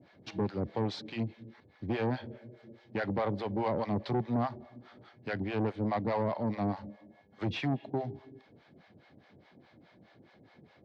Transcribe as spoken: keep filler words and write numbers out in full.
bo dla Polski wie, jak bardzo była ona trudna, jak wiele wymagała ona wysiłku,